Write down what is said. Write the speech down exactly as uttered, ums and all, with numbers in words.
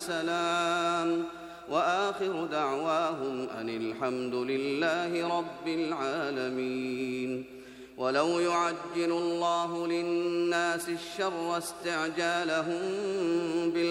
سلام وآخر دعواهم أن الحمد لله رب العالمين. ولو يعجل الله للناس الشر استعجالهم